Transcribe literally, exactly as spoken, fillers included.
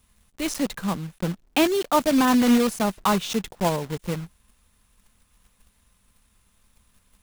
this had come from any other man than yourself, I should quarrel with him."